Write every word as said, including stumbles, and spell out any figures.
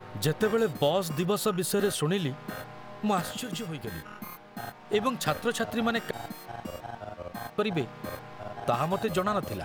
ଯେତେବେଳେ ବସ୍ ଦିବସ ବିଷୟରେ ଶୁଣିଲି ମୁଁ ଆଶ୍ଚର୍ଯ୍ୟ ହୋଇଗଲି ଏବଂ ଛାତ୍ରଛାତ୍ରୀମାନେ କରିବେ ତାହା ମୋତେ ଜଣା ନଥିଲା।